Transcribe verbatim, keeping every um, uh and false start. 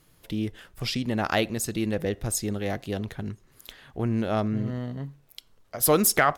die verschiedenen Ereignisse, die in der Welt passieren, reagieren kann. Und ähm, mhm. sonst gab